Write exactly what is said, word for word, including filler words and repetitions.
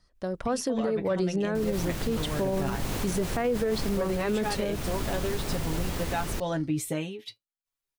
though possibly what is known as the teach-born is a favorite among amateurs. They try to exhort others to believe the gospel and be saved.